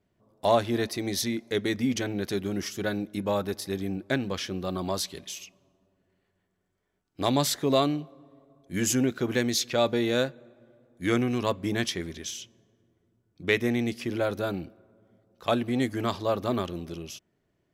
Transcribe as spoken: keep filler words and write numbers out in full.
Ahiretimizi ebedi cennete dönüştüren ibadetlerin en başında namaz gelir. Namaz kılan, yüzünü kıblemiz Kabe'ye, yönünü Rabbine çevirir. Bedenini kirlerden, kalbini günahlardan arındırır.